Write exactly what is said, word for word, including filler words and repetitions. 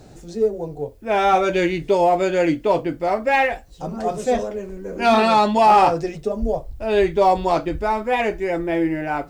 Vous avez ou encore? Là, avec des litos, avec des litos, tu peux en faire. En, en faire? Le, le, non, non, moi. Ah, des litos à moi. Des litos à moi, tu peux en faire, tu en mets une là.